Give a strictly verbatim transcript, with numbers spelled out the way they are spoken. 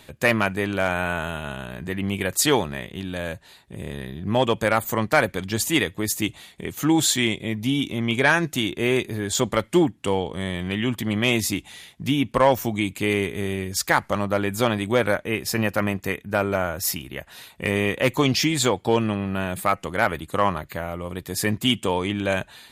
tema della, dell'immigrazione, il, eh, il modo per affrontare, per gestire questi eh, flussi eh, di migranti e eh, soprattutto eh, negli ultimi mesi di profughi che eh, scappano dalle zone di guerra e segnatamente dalla Siria. Eh, è coinciso con un fatto grave di cronaca, lo avrete sentito, il